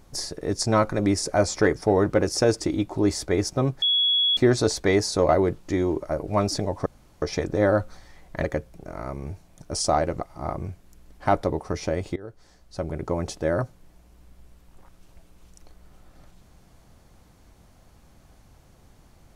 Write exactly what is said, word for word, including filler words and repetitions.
It's, it's not going to be as straightforward, but it says to equally space them. Here's a space, so I would do uh, one single crochet there and like a, um, a side of um, half double crochet here. So I'm going to go into there.